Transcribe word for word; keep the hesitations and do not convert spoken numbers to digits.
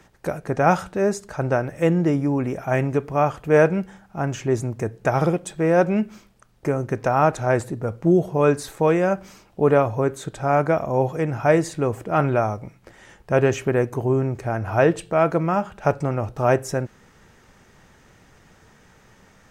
gedacht ist, kann dann Ende Juli eingebracht werden, anschließend gedarrt werden. Gedarrt heißt über Buchholzfeuer oder heutzutage auch in Heißluftanlagen. Dadurch wird der Grünkern haltbar gemacht, hat nur noch dreizehn